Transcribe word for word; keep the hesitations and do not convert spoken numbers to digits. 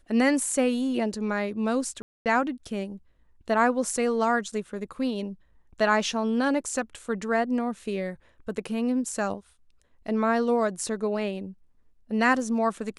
And then say ye unto my most doubted king, that I will say largely for the queen, that I shall none accept for dread nor fear, but the king himself, and my lord Sir Gawain, and that is more for the